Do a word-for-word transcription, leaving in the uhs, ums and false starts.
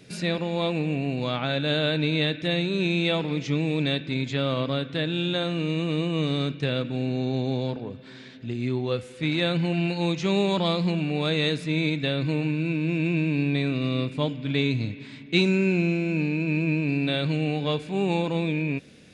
سرا وعلانية يرجون تجارة لن تبور ليوفيهم أجورهم ويزيدهم من فضله إنه غفور